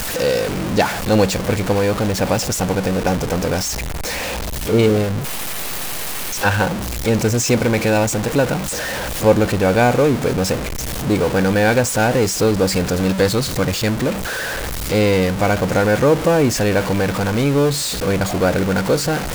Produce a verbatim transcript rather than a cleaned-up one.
eh, ya, no mucho, porque como vivo con mis papás, pues tampoco tengo tanto, tanto gasto. Eh, Ajá, y entonces siempre me queda bastante plata, por lo que yo agarro y pues no sé, digo, bueno, me voy a gastar estos doscientos mil pesos, por ejemplo, eh, para comprarme ropa y salir a comer con amigos o ir a jugar alguna cosa,